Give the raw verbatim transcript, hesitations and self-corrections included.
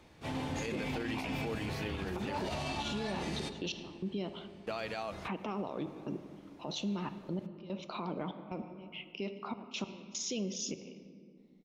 In the thirties and forties, they were different. 依然就是商店 died out， 还大老远跑去买了那个 gift card， 然后把那个 gift card 上信息